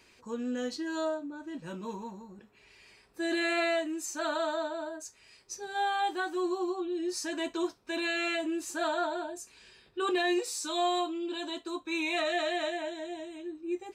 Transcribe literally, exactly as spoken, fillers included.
Con la llama del amor, trenzas, seda dulce de tus trenzas, luna en sombra de tu piel y de